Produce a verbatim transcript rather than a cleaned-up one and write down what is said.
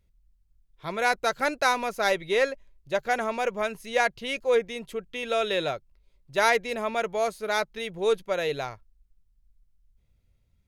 हमरा तखन तामस आबि गेल जखन हमर भनसिया ठीक ओहि दिन छुट्टी लऽ लेलक जाहि दिन हमर बॉस रात्रिभोज पर अयलाह।